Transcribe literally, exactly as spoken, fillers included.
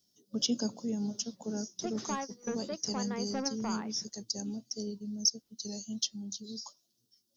Gucika k'uyu muco kuraturuka ku kuba iterambere ry'ibinyabiziga bya moteri rimaze kugera henshi mu gihugu